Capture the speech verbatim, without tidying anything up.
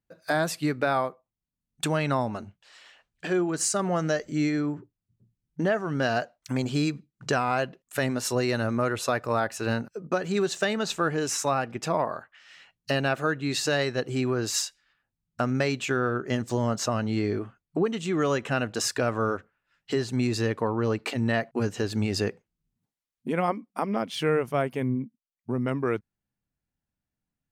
ask you about Duane Allman, who was someone that you never met. I mean, he died famously in a motorcycle accident, but he was famous for his slide guitar. And I've heard you say that he was a major influence on you. When did you really kind of discover his music or really connect with his music? You know, I'm I'm not sure if I can remember